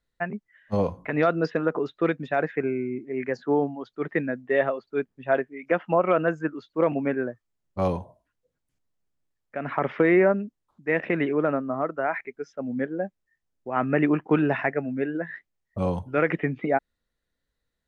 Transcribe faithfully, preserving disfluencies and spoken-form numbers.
يعني اه. كان يقعد مثلا يقول لك اسطوره مش عارف ال- الجاسوم، اسطوره النداهه، اسطوره مش عارف ايه. جه في مره نزل اسطوره ممله، اه. كان حرفيا داخل يقول انا النهارده هحكي قصه ممله، وعمال يقول كل حاجه ممله اه. لدرجه ان يعني